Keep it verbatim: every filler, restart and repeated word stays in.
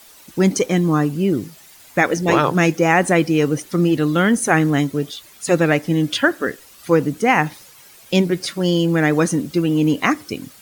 went to N Y U. That was my, wow. my dad's idea, was for me to learn sign language so that I can interpret for the deaf in between when I wasn't doing any acting.